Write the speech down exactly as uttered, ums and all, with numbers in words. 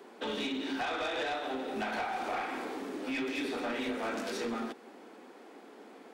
Baada ya hapo na Kaaba. Hiyo hiyo safari hapa tunasema